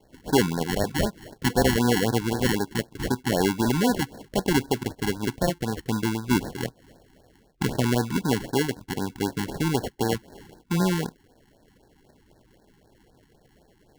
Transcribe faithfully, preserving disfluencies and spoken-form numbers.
темные города, которые они разрезали как река и вельможи, которые все просто развлекают, потому что им было весело. И самое обидное слово, которое мы произносили, что, ну,